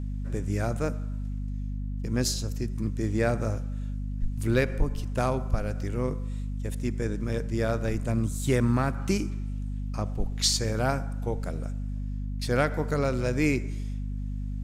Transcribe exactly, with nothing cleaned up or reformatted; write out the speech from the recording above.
πεδιάδα και μέσα σε αυτή την πεδιάδα βλέπω, κοιτάω, παρατηρώ και αυτή η πεδιάδα ήταν γεμάτη από ξερά κόκαλα. Ξερά κόκαλα δηλαδή